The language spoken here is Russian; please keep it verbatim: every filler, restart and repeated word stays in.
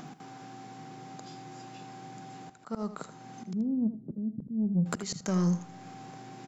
как делать красивый кристалл